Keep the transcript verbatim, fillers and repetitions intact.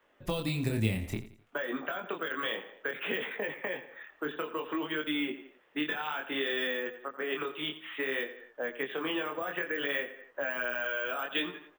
Un po' di ingredienti. Beh, intanto per me, perché questo profluvio di, di dati e, e notizie eh, che somigliano quasi a delle eh, agen-